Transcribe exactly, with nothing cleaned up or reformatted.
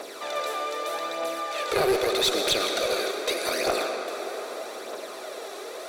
Právě proto jsme přátelé, ty a já.